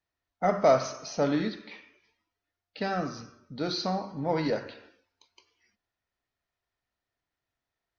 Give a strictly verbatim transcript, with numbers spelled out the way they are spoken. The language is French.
Impasse Saint-Luc, quinze, deux cents Mauriac